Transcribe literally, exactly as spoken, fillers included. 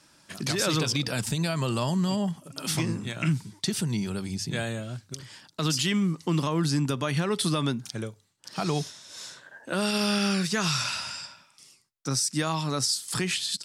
Gab es also, nicht das Lied I Think I'm Alone Now von ja. Tiffany oder wie hieß sie? Ja, ja. Gut. Also Jim und Raoul sind dabei. Hallo zusammen. Hallo. Hallo. Äh, ja, das Jahr, das frisch